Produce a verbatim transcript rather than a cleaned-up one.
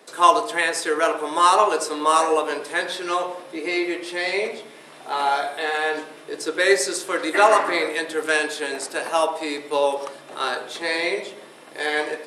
It's called a trans-theoretical model. It's a model of intentional behavior change, uh, and it's a basis for developing interventions to help people uh, change. And it